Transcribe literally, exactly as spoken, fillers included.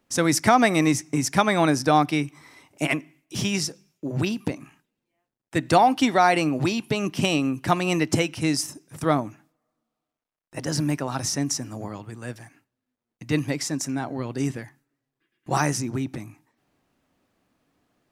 So he's coming, and he's, he's coming on his donkey, and he's weeping. The donkey-riding, weeping king coming in to take his throne. That doesn't make a lot of sense in the world we live in. It didn't make sense in that world either. Why is he weeping?